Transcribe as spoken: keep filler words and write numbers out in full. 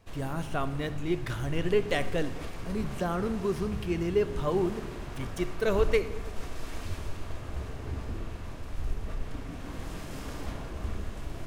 त्या सामन्यातले घाणेरडे टॅकल आणि जाणून बुजून केलेले फाऊल विचित्र होते.